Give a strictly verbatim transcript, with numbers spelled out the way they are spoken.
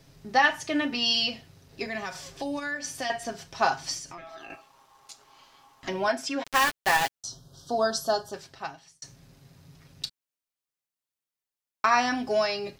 that's going to be, you're going to have four sets of puffs on here. And once you have that four sets of puffs, I am going